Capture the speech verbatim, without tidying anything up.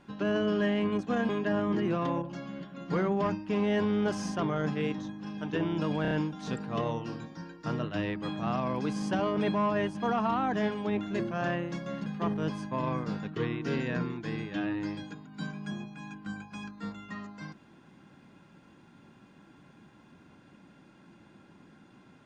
Billings went down the Yall. We're working in the summer heat and in the winter cold, and the labour power we sell, me boys, for a hard-earned weekly pay, profits for the greedy M B A.